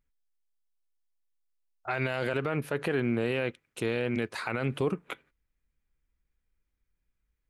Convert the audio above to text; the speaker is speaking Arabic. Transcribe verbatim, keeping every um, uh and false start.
انا غالبا فاكر ان هي كانت حنان ترك.